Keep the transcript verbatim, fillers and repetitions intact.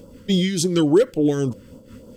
using the rip learned